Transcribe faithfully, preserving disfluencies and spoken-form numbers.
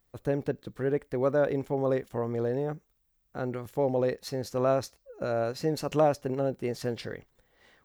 attempted to predict the weather informally for a millennia, and formally since the last uh, since at last the nineteenth century.